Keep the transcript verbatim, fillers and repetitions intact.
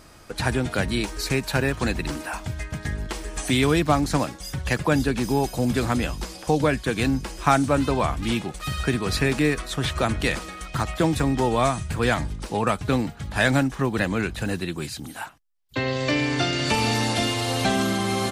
자정까지 세 차례 보내드립니다. 비오에이 방송은 객관적이고 공정하며 포괄적인 한반도와 미국 그리고 세계 소식과 함께 각종 정보와 교양, 오락 등 다양한 프로그램을 전해드리고 있습니다.